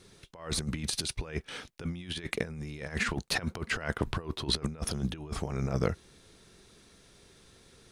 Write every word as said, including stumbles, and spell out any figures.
bars and beats display. The music and the actual tempo track of Pro Tools have nothing to do with one another.